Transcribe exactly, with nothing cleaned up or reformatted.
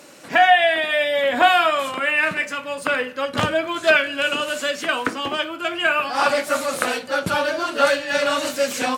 Hey ho! Et avec sa conseil, dans le temps de Goudeuil, le long de session, s'en va Goudeuil. Avec sa conseil, dans le temps de Goudeuil, le long de session.